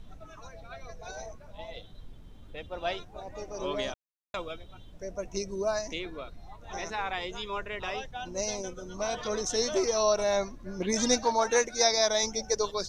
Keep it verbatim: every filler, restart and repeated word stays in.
paper भाई paper हो गया हुआ पेपर पेपर ठीक हुआ है ठीक हुआ कैसा आ रहा है जी मॉडरेट आई नहीं तो मैं थोड़ी सही थी और रीजनिंग को मॉडरेट किया गया रैंकिंग के दो क्वेश्चन